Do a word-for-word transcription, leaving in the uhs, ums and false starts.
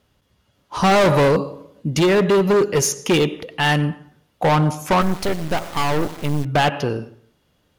However, Daredevil escaped and confronted the Owl in battle.